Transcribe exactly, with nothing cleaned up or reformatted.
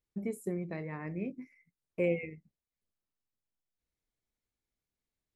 tantissimi italiani e